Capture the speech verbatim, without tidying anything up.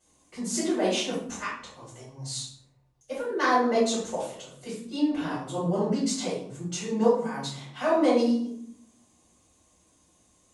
Consideration of practical things. If a man makes a profit of fifteen pounds on one week's taking from two milk rounds, how many